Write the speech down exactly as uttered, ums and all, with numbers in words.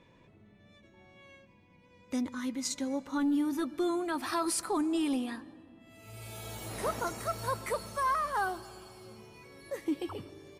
Then I bestow upon you the boon of House Cornelia. Koopa, Koopa, Koopa!